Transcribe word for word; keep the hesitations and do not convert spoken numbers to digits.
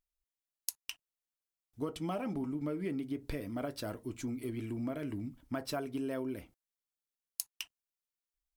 Got marambulu ma wiye nigi pe marachar ochung' ewi lum maralum machal gi lew le.